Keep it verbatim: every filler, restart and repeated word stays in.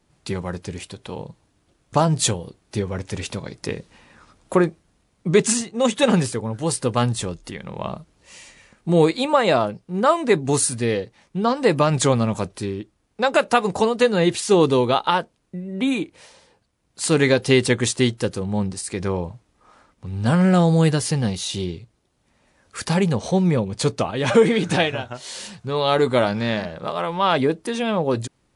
って呼ばれてる人と、番長って呼ばれてる人がいて、これ別の人なんですよ、このボスと番長っていうのは。もう今やなんでボスで、なんで番長なのかって、なんか多分この手のエピソードがあり、それが定着していったと思うんですけど、何ら思い出せないし、二人の本名もちょっと危ういみたいなのがあるからね。だからまあ言ってしまえばこう、